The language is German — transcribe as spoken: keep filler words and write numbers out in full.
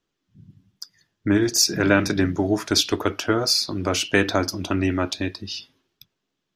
Mills erlernte den Beruf des Stuckateurs und war später als Unternehmer tätig.